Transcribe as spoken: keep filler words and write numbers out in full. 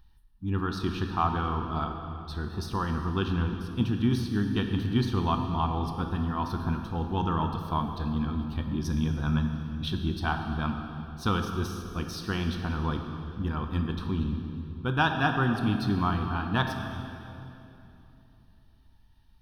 University of Chicago uh, sort of historian of religion, introduce, you get introduced to a lot of models, but then you're also kind of told, well, they're all defunct, and you know you can't use any of them, and you should be attacking them. So it's this like strange kind of like you know in between. But that that brings me to my uh, next